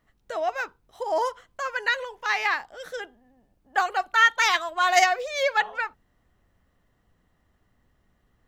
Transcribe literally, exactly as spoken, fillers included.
แต่ว่าแบบโหตอนมันนั่งลงไปอ่ะก็คือดอกน้ำตาแตกออกมาเลยอะพี่มันแบบ